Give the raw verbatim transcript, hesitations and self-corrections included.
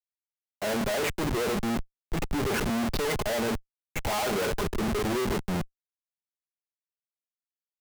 Ein Beispiel wäre die fiktive Schließung eines Stahlwerkes in Berührung.